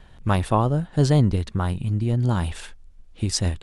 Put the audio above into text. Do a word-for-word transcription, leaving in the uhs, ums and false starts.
"My father has ended my Indian life," he said.